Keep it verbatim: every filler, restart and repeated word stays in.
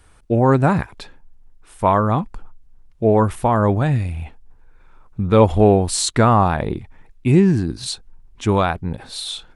or that, far up or far away. The whole sky is gelatinous.